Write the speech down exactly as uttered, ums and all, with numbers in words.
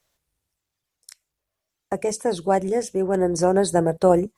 Aquestes guatlles viuen en zones de matoll